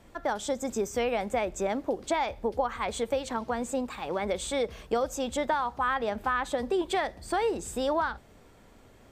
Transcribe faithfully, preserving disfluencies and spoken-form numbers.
他表示自己虽然在柬埔寨，不过还是非常关心台湾的事，尤其知道花莲发生地震，所以希望